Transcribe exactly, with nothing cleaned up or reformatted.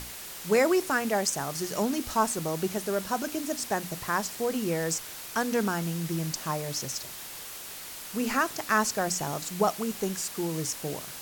Where we find ourselves is only possible because the Republicans have spent the past forty years undermining the entire system. We have to ask ourselves what we think school is for.